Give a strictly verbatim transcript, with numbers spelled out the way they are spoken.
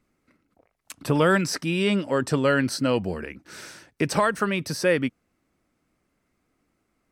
To learn skiing or to learn snowboarding? It's hard for me to say because